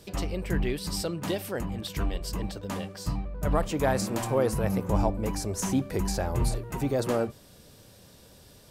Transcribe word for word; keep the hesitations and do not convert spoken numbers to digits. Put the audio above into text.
to introduce some different instruments into the mix. I brought you guys some toys that I think will help make some sea pig sounds. If you guys want to